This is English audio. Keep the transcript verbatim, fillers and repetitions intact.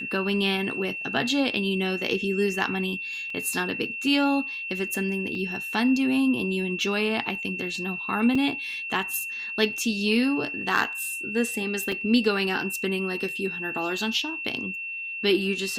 going in with a budget and you know that if you lose that money, it's not a big deal. If it's something that you have fun doing and you enjoy it, I think there's no harm in it. That's like, to you, that's the same as like me going out and spending like a few hundred dollars on shopping, but you just